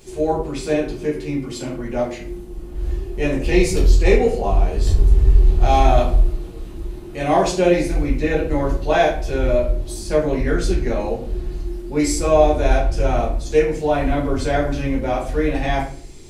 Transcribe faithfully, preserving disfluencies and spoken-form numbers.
four percent to fifteen percent reduction. In the case of stable flies, uh, in our studies that we did at North Platte uh, several years ago, we saw that uh, stable fly numbers averaging about three and a half